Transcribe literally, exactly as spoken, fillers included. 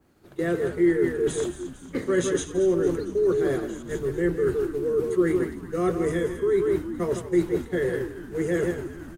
gather here in this precious corner of the courthouse and remember the word freedom. God, we have freedom because people care. We have